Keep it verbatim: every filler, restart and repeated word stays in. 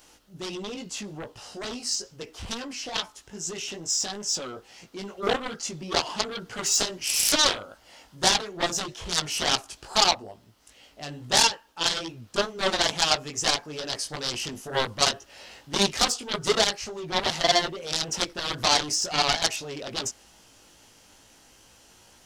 they needed to replace the camshaft position sensor in order to be one hundred percent sure that it was a camshaft problem. And that I don't know that I have exactly an explanation for, but the customer did actually go ahead and take their advice, uh, actually against